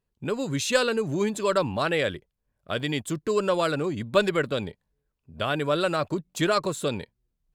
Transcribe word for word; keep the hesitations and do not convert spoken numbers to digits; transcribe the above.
నువ్వు విషయాలను ఊహించుకోవడం మానేయాలి. అది నీ చుట్టూ ఉన్న వాళ్ళను ఇబ్బంది పెడుతోంది, దానివల్ల నాకు చిరాకొస్తోంది.